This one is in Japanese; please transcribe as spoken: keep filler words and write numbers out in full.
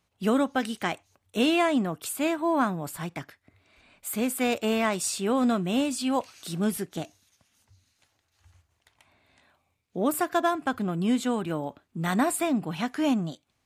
ヨーロッパ議会 エーアイ の規制法案を採択。生成 エーアイ 使用の明示を義務付け。大阪万博の入場料ななせんごひゃくえんに。